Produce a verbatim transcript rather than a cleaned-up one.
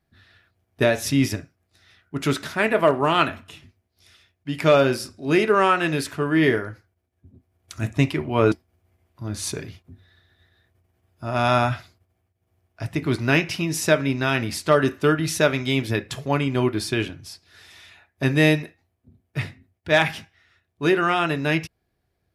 that season, which was kind of ironic because later on in his career, I think it was, let's see, uh, I think it was nineteen seventy-nine. He started thirty-seven games, had twenty no decisions. And then back later on in nineteen